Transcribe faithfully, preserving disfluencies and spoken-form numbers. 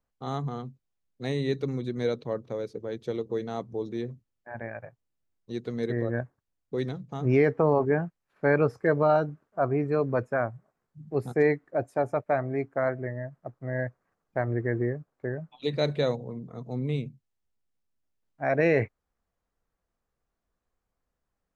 हाँ हाँ। नहीं, ये तो मुझे मेरा थॉट था वैसे भाई, चलो कोई ना, आप बोल दिए। अरे अरे, ये तो मेरे ठीक पास। है। कोई ना, हाँ। ये तो हो गया। फिर उसके बाद अभी जो बचा, हाँ, उससे एक अच्छा सा फैमिली कार लेंगे अपने फैमिली के लिए, ठीक है। अगली कार क्या, ओमनी? अरे